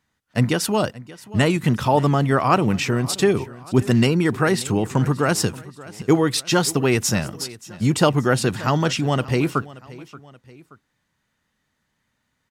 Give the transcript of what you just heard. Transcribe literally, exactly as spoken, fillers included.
And guess what? And guess what? Now you can call them on your auto insurance too with the Name Your Price tool from Progressive. It works just the way it sounds. You tell Progressive how much you want to pay for.